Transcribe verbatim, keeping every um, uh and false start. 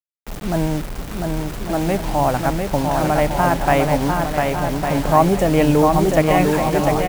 มันมันมันไม่พอหรอกครับผมทำอะไรพลาดไปผมพลาดไปผมพร้อมที่จะเรียนรู้พร้อมที่จะแก้ไข